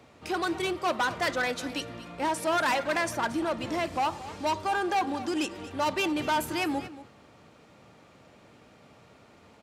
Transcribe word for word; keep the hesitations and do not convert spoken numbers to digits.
मुख्यमंत्री बार्ता जणाइछन्ति। यह सह रायगड़ा स्वाधीन विधायक मकरंद मुदुली नवीन निवास रे